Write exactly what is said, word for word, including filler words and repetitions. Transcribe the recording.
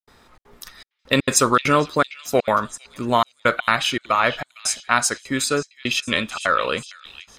In its original planned form, the line would have actually bypassed Asakusa Station entirely.